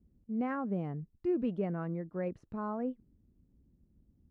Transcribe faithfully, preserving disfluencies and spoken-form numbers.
Now then, do begin on your grapes, Polly.